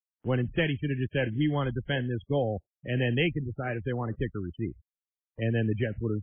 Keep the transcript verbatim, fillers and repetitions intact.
when instead he should have just said, we want to defend this goal, and then they can decide if they want to kick or receive. And then the Jets would have